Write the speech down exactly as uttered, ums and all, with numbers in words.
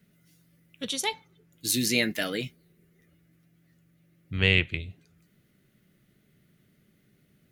What'd you say? Zooxanthellae. Maybe.